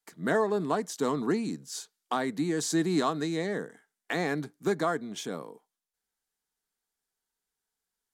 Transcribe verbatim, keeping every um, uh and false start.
Marilyn Lightstone Reads, Idea City on the Air, and The Garden Show.